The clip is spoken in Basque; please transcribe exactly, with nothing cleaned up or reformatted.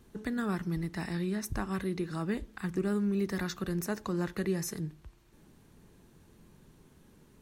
Azalpen nabarmen eta egiaztagarririk gabe, arduradun militar askorentzat koldarkeria zen.